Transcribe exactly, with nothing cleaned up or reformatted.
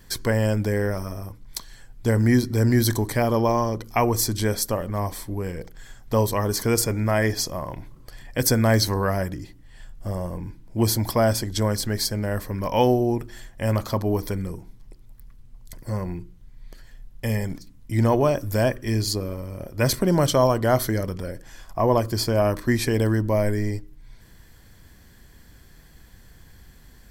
expand their uh, their music their musical catalog, I would suggest starting off with those artists because it's a nice um, it's a nice variety um, with some classic joints mixed in there from the old and a couple with the new. Um, and you know what? That is uh, that's pretty much all I got for y'all today. I would like to say I appreciate everybody